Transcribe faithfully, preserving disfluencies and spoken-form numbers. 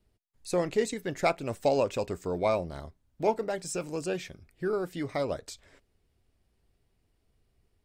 So in case you've been trapped in a fallout shelter for a while now, welcome back to Civilization. Here are a few highlights.